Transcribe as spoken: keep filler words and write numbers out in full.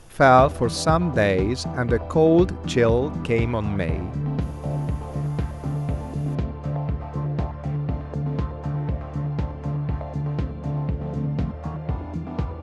fell for some days and a cold chill came on May.